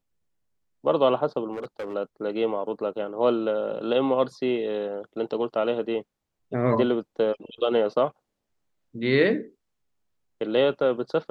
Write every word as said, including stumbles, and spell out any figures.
برضه على حسب المرتب اللي هتلاقيه معروض لك. يعني هو الام ار سي اللي انت قلت عليها دي، دي اه. اللي بت بريطانيا صح؟ دي ايه؟ اللي هي ت- بتسافر